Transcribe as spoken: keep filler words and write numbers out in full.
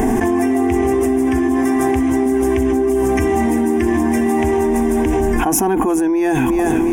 حسن کاظمیه